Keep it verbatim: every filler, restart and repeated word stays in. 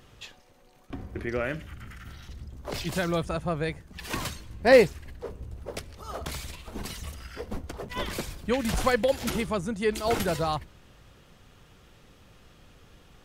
Jeg picker aim. I tager blå efter fra væk. Hey! Jo, die zwei Bombenkäfer sind hier hinten auch wieder da.